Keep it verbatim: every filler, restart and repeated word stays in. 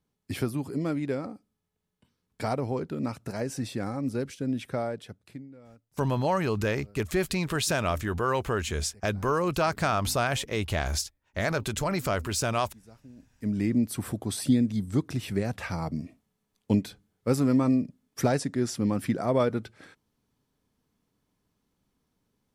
ich versuche immer wieder, gerade heute nach dreißig Jahren Selbstständigkeit, ich habe Kinder. For Memorial Day, get fifteen percent off your Burrow purchase at burrow.com slash acast and up to twenty-five percent off. Die Sachen im Leben zu fokussieren, die wirklich Wert haben. Und weißt du, wenn man fleißig ist, wenn man viel arbeitet,